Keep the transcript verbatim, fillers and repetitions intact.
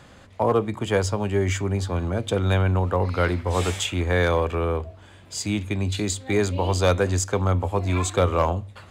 और अभी कुछ ऐसा मुझे इशू नहीं समझ में। चलने में नो डाउट गाड़ी बहुत अच्छी है और सीट के नीचे स्पेस बहुत ज़्यादा है जिसका मैं बहुत यूज़ कर रहा हूँ।